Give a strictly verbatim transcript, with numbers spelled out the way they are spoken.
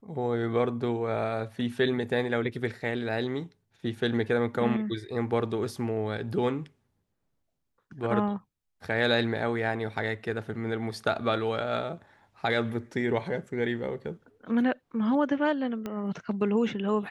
وبرضو آه، في فيلم تاني لو ليكي في الخيال العلمي، في فيلم كده مكون من امم. جزئين برضو اسمه دون. برضو اه. خيال علمي قوي يعني، وحاجات كده في من المستقبل، وحاجات بتطير وحاجات غريبة قوي كده. ما انا ما هو ده بقى اللي انا ما بتقبلهوش، اللي هو